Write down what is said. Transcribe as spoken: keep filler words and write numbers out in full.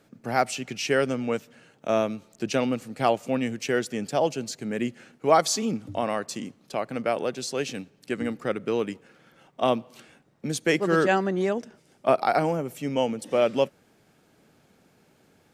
Perhaps she could share them with um, the gentleman from California who chairs the Intelligence Committee, who I've seen on R T talking about legislation, giving him credibility. Um, Miz Baker— Will the gentleman yield? Uh, I only have a few moments, but I'd love